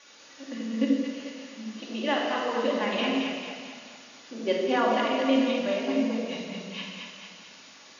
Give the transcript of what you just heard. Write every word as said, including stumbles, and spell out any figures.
Chị nghĩ là sau câu chuyện này ấy, Viettel sẽ liên hệ với em.